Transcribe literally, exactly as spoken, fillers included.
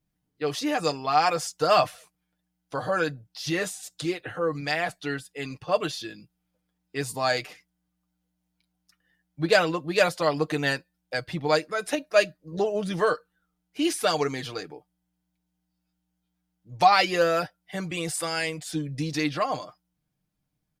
Yo, she has a lot of stuff for her to just get her master's in publishing. It's like we gotta look. We gotta start looking at at people like like take like Lil Uzi Vert. He's signed with a major label via him being signed to D J Drama.